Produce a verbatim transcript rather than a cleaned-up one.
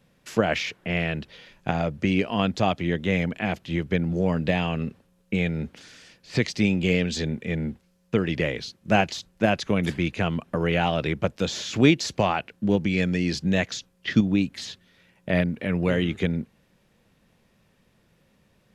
fresh and uh, be on top of your game after you've been worn down in sixteen games in, in thirty days. That's that's going to become a reality. But the sweet spot will be in these next two weeks and, and where you can